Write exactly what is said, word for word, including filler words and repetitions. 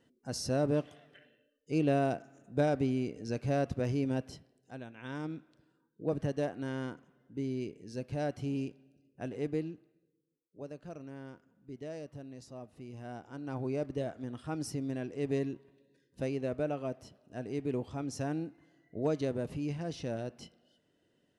السابق إلى باب زكاة بهيمة الأنعام، وابتدأنا بزكاة الإبل، وذكرنا بداية النصاب فيها أنه يبدأ من خمس من الإبل، فإذا بلغت الإبل خمسا وجب فيها شاة.